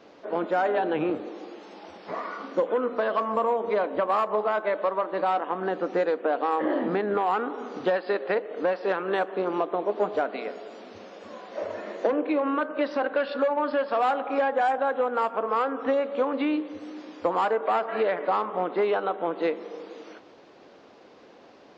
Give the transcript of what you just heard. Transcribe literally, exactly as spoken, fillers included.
पहुंचाए या नहीं, तो उन पैगंबरों का जवाब होगा कि परवरदिगार हमने तो तेरे पैगाम मिन नौअन जैसे थे वैसे हमने अपनी उम्मतों को पहुंचा दिए। उनकी उम्मत के सरकश लोगों से सवाल किया जाएगा जो नाफरमान थे, क्यों जी तुम्हारे पास ये अहकाम पहुंचे या न पहुंचे?